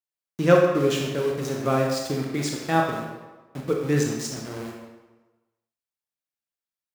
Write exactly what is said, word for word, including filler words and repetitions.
He helped Grushenka with his advice to increase her capital and put business in her way.